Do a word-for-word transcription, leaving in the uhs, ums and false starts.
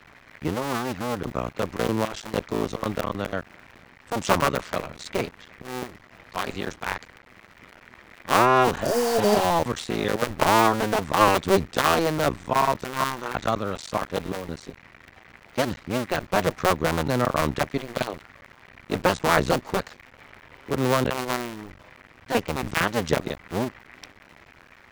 You know, I heard about the brainwashing that goes on down there from some other fella, escaped, five years back. All hail overseer, we're born in the vault, we die in the vault, and all that other assorted lunacy. Kid, you've got better programming than our own Deputy Weld. You'd best wise up quick. Wouldn't want anyone taking advantage of you. Hmm?